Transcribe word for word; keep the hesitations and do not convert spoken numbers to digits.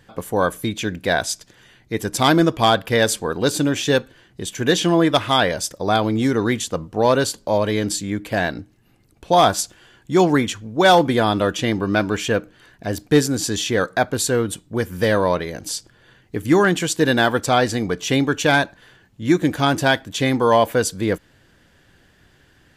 before our featured guest. It's a time in the podcast where listenership is traditionally the highest, allowing you to reach the broadest audience you can. Plus, you'll reach well beyond our chamber membership as businesses share episodes with their audience. If you're interested in advertising with Chamber Chat, you can contact the Chamber office via